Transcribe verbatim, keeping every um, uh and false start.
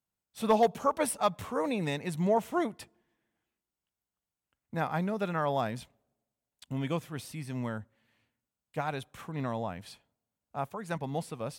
So the whole purpose of pruning then is more fruit. Now, I know that in our lives, when we go through a season where God is pruning our lives, uh, for example, most of us,